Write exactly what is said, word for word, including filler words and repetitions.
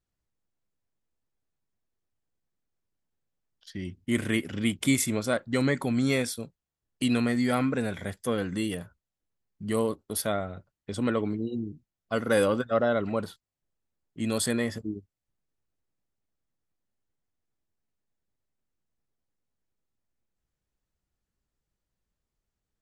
Sí, y ri- riquísimo. O sea, yo me comí eso y no me dio hambre en el resto del día. Yo, o sea, eso me lo comí alrededor de la hora del almuerzo y no cené ese día.